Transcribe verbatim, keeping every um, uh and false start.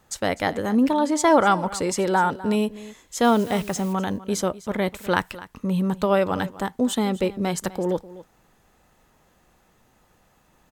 kasveja käytetään, minkälaisia seuraamuksia sillä on, niin se on ehkä semmoinen iso red flag, mihin mä toivon, että useampi meistä kuluttaa.